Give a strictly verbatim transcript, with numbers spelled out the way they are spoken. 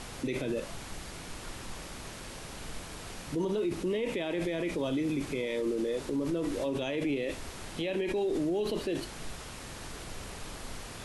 देखा जाए तो मतलब इतने प्यारे प्यारे कवालीज लिखे हैं उन्होंने, तो मतलब और गाए भी है कि यार मेरे को वो सबसे